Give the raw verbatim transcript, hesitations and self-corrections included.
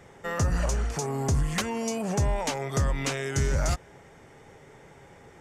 I prove you wrong, I made it out.